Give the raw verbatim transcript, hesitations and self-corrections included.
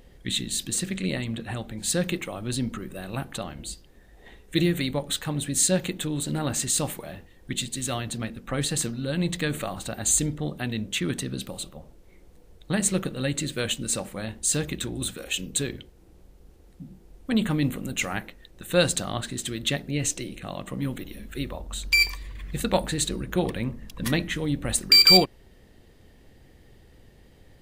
which is specifically aimed at helping circuit drivers improve their lap times. Video VBox comes with Circuit Tools analysis software, which is designed to make the process of learning to go faster as simple and intuitive as possible. Let's look at the latest version of the software, Circuit Tools version two. When you come in from the track, the first task is to eject the S D card from your Video VBox. If the box is still recording, then make sure you press the record